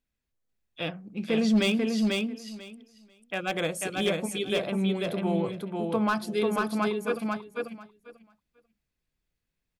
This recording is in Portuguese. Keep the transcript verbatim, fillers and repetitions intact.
É, infelizmente, infelizmente, é da Grécia. É da Grécia. E a comida, e a comida é muito boa. É muito boa. O tomate deles, o tomate deles é o tomate, tomate, tomate, tomate, tomate.